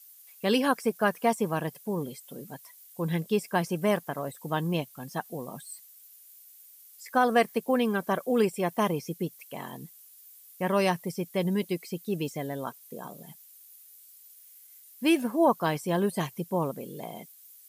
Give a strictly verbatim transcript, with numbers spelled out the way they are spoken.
ja lihaksikkaat käsivarret pullistuivat, kun hän kiskaisi verta roiskuvan miekkansa ulos. Skalvertti kuningatar ulisi ja tärisi pitkään, ja rojahti sitten mytyksi kiviselle lattialle. Viv huokaisi ja lysähti polvilleen,